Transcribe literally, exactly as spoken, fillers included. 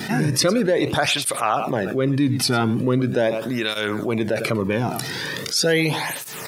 Tell me about your passion for art, mate. When did um, when did that you know when did that come about? So